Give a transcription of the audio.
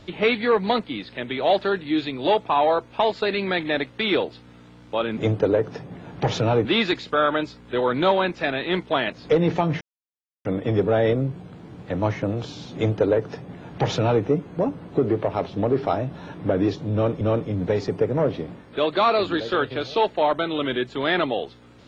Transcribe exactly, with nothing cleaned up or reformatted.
behavior of monkeys can be altered using low-power pulsating magnetic fields. But in intellect, personality, these experiments, there were no antenna implants. Any function in the brain, emotions, intellect, personality, well, could be perhaps modified by this non, non-invasive technology. Delgado's research has so far been limited to animals.